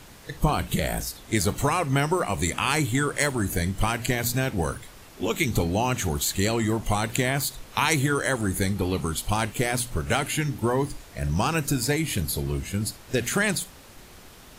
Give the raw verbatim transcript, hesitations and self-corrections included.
Podcast is a proud member of the I Hear Everything Podcast Network. Looking to launch or scale your podcast? I Hear Everything delivers podcast production, growth, and monetization solutions that transform